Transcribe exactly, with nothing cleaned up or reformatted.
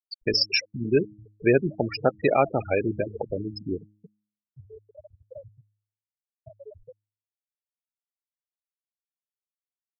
Festspiele werden vom Stadttheater Heidelberg organisiert.